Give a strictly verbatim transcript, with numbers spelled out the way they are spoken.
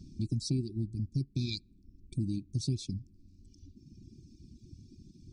You can see that we've been put back to the position